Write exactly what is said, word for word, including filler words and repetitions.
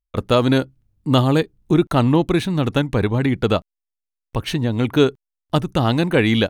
ഭർത്താവിന് നാളെ ഒരു കണ്ണോപ്പറേഷൻ നടത്താൻ പരിപാടിയിട്ടതാ, പക്ഷെ ഞങ്ങൾക്ക് അത് താങ്ങാൻ കഴിയില്ല.